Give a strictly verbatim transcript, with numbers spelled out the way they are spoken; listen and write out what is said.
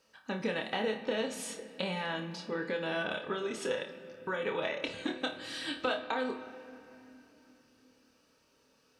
I'm gonna edit this and we're gonna release it right away. But our